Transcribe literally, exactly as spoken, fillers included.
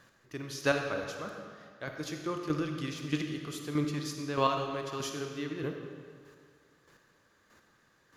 Fikirlerimi sizlerle paylaşmak. Yaklaşık dört yıldır girişimcilik ekosistemin içerisinde var olmaya çalışıyorum diyebilirim.